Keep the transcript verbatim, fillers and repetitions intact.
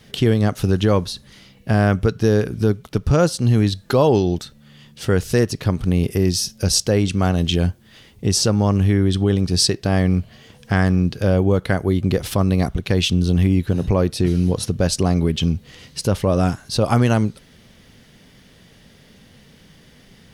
queuing up for the jobs. Uh, but the, the, the person who is gold for a theatre company is a stage manager, is someone who is willing to sit down and uh, work out where you can get funding applications and who you can apply to and what's the best language and stuff like that. So, I mean, I'm